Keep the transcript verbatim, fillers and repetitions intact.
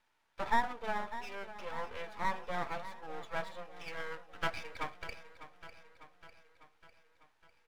The Holmdel Theatre Guild is Holmdel High School's resident theatre production company.